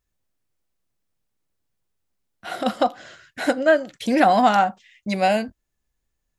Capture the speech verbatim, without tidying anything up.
那平常的话，你们